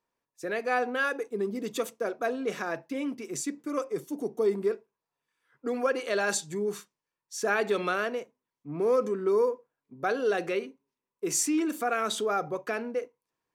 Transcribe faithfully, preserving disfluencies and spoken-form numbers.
Sénégal naaɓe ina jiɗi coftal ɓalli haa teŋti e sippiro e fuku koyngel. Ɗum waɗi Elas Diouf, Sadio Mane, Modou Lo, Balla Gaye e Sil François Bocandé